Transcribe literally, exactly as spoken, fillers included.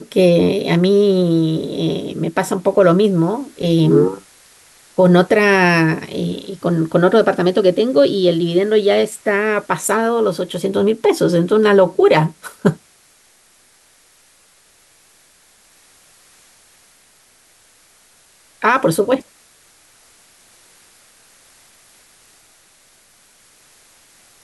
que a mí eh, me pasa un poco lo mismo em, con otra, eh, con, con otro departamento que tengo y el dividendo ya está pasado los ochocientos mil pesos, entonces una locura. Ah, por supuesto.